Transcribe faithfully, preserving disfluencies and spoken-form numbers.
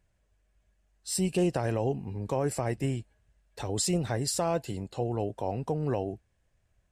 司機大佬唔該快啲，頭先喺沙田吐露港公路